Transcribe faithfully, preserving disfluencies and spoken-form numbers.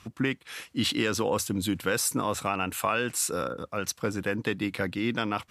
Bundesrepublik. Ich eher so aus dem Südwesten, aus Rheinland-Pfalz, äh, als Präsident der D K G dann nach